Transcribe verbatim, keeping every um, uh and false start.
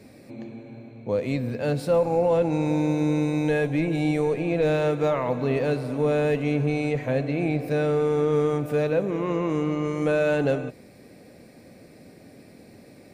وإذ أسر النبي إلى بعض أزواجه حديثا فلما نبأ